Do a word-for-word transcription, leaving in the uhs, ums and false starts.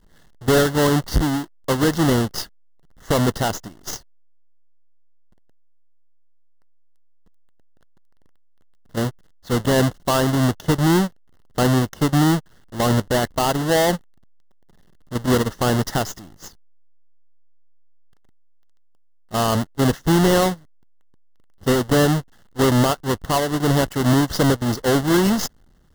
they're going to originate from the testes. Okay? So again, finding the kidney, finding the kidney along the back body wall, we'll be able to find the testes. Um, in a female, again, we're, not, we're probably going to have to remove some of these ovaries